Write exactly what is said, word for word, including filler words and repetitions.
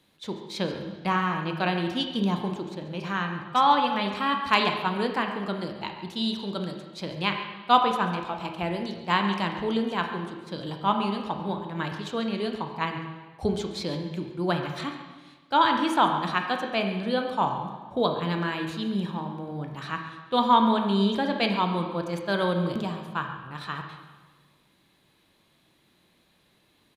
ฉุกเฉินได้ในกรณีที่กินยาคุมฉุกเฉินไม่ทันก็ยังไงถ้าใครอยากฟังเรื่องการคุมกำเนิดแบบวิธีคุมกำเนิดฉุกเฉินเนี่ยก็ไปฟังในพอดแคสต์แคร์เรื่องหญิงได้มีการพูดเรื่องยาคุมฉุกเฉินแล้วก็มีเรื่องของห่วงอนามัยที่ช่วยในเรื่องของการคุมฉุกเฉินอยู่ด้วยนะคะก็อันที่สองนะคะก็จะเป็นเรื่องของห่วงอนามัยที่มีฮอร์โมนนะคะตัวฮอร์โมนนี้ก็จะเป็นฮอร์โมนโปรเจสเตอโรนเหมือนยาฝังนะคะ